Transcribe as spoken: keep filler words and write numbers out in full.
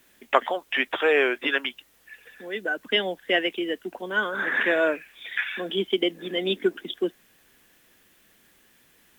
Par contre, tu es très euh, dynamique. Oui, bah après, on fait avec les atouts qu'on a. Hein, donc, euh, donc, j'essaie d'être dynamique le plus possible.